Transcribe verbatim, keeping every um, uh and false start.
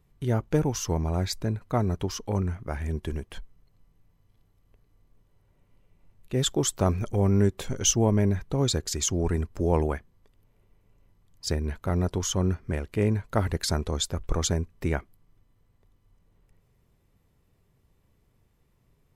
ja perussuomalaisten kannatus on vähentynyt. Keskusta on nyt Suomen toiseksi suurin puolue. Sen kannatus on melkein kahdeksantoista prosenttia.